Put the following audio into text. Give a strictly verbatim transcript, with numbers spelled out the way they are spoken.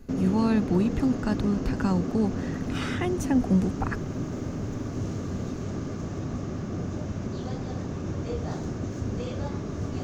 유월 모의평가도 다가오고 한창 공부 빡.